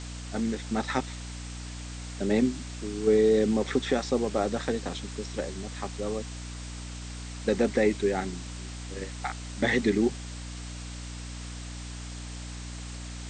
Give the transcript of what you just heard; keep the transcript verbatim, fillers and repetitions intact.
أمن في متحف، تمام، والمفروض في عصابة بقى دخلت عشان تسرق المتحف دوّة، ده ده بدايته يعني، آآ بهدلوه.